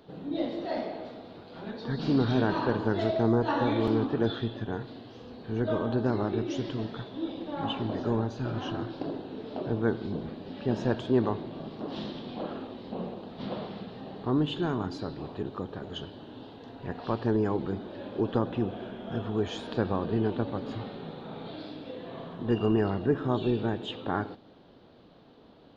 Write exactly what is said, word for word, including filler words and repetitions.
Taki ma charakter, także ta matka była na tyle chytra, że go oddała do przytułka do świętego Łazarza. Piasecznie, bo pomyślała sobie tylko tak, że jak potem ją by utopił w łyżce wody, no to po co? By go miała wychowywać, pach.